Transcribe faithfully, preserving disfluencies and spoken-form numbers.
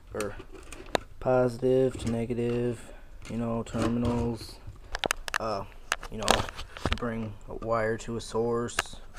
or positive to negative, you know, terminals, uh, you know, to bring a wire to a source,